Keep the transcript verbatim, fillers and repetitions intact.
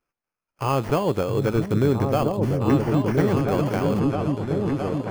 Ozoldo, that is the moon developed.